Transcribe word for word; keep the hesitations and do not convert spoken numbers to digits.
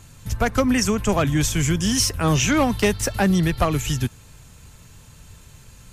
Pas comme les autres aura lieu ce jeudi, un jeu enquête animé par l'office de